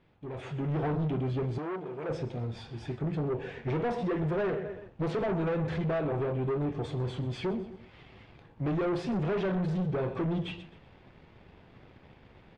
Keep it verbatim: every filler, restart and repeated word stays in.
de, de l'ironie de deuxième zone. Voilà, c'est comique. Et je pense qu'il y a une vraie, non seulement une haine tribale envers Dieudonné pour son insoumission, mais il y a aussi une vraie jalousie d'un comique